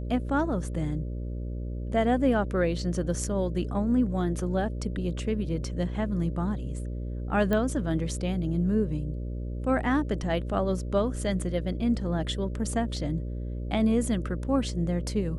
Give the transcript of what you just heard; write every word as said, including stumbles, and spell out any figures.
It follows, then, that of the operations of the soul, the only ones left to be attributed to the heavenly bodies are those of understanding and moving, for appetite follows both sensitive and intellectual perception, and is in proportion thereto.